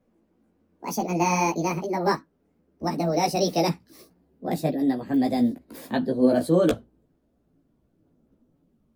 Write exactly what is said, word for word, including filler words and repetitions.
وأشهد أن لا إله إلا الله وحده لا شريك له، وأشهد أن محمدا عبده ورسوله.